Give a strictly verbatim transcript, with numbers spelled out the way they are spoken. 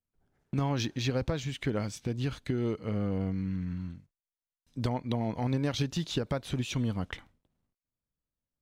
Non, j'irai pas jusque-là. C'est-à-dire que euh, dans, dans, en énergétique, il n'y a pas de solution miracle.